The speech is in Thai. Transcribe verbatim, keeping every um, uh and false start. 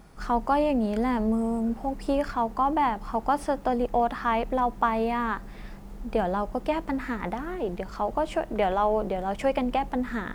เขาก็อย่างนี้แหละมึงพวกพี่เขาก็แบบเขาก็สเตอริโอไทป์เราไปอ่ะเดี๋ยวเราก็แก้ปัญหาได้เดี๋ยวเขาก็ช่วยเดี๋ยวเราเดี๋ยวเราช่วยกันแก้ปัญหา